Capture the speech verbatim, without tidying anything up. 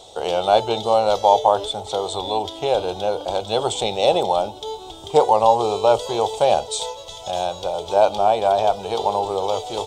And I've been going to that ballpark since I was a little kid and ne had never seen anyone hit one over the left field fence. And uh, that night I happened to hit one over the left field